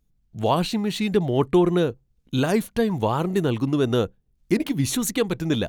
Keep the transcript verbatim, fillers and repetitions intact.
Washing മെഷീന്റെ മോട്ടോറിന് lifetime warranty നൽകുന്നുവെന്ന് എനിക്ക് വിശ്വസിക്കാൻ പറ്റുന്നില്ല!